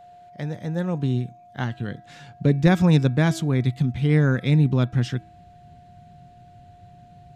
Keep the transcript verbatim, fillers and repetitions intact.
and, th- and then it'll be accurate. But definitely the best way to compare any blood pressure